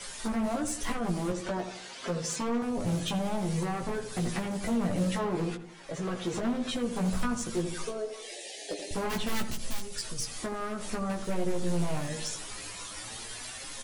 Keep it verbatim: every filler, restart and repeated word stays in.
I once telling was that though Cyril and Jan and Robert and Anthea enjoyed as much as any children possibly could, the pleasure of the thanks was far, far greater than theirs.